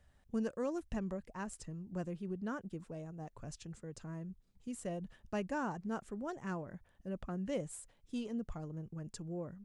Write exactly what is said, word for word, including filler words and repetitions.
When the Earl of Pembroke asked him whether he would not give way on that question for a time, he said, "By God, not for one hour," and upon this he and the Parliament went to war.